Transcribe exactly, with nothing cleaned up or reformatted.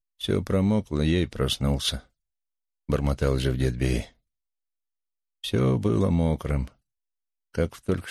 Все промокло, я и проснулся, — бормотал Джавдетбей. Все было мокрым, как в только